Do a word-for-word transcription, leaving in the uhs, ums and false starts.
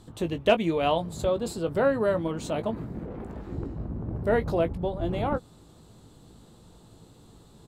to the W L. So this is a very rare motorcycle, very collectible, and they are